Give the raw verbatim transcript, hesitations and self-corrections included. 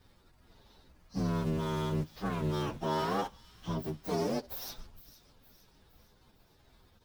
And then from that bar, have a date.